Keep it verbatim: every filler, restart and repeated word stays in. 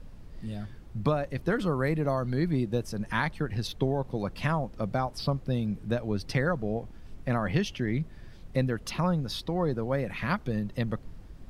Yeah. But if there's a rated R movie that's an accurate historical account about something that was terrible in our history, and they're telling the story the way it happened, and be-